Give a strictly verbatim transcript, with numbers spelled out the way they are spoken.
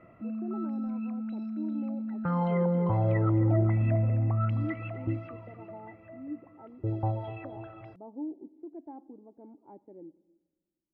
मुसलमानाः सम्पूर्णे ईद अल अधा च बहु उत्सुकतापूर्वकम् आचरन्ति।